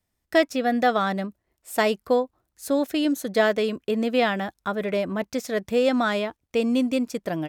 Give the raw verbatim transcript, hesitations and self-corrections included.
ക ചിവന്ത വാനം, സൈക്കോ, സൂഫിയും സുജാതയും എന്നിവയാണ് അവരുടെ മറ്റ് ശ്രദ്ധേയമായ തെന്നിന്ത്യൻ ചിത്രങ്ങൾ.